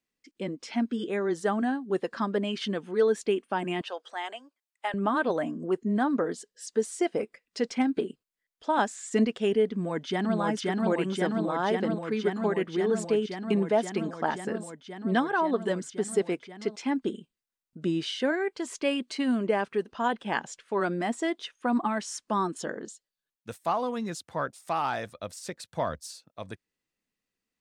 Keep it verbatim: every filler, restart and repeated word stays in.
in Tempe, Arizona, with a combination of real estate financial planning and modeling with numbers specific to Tempe, plus syndicated, more generalized recordings of live and pre-recorded real estate investing classes, not all of them specific to Tempe. Be sure to stay tuned after the podcast for a message from our sponsors. The following is part five of six parts of the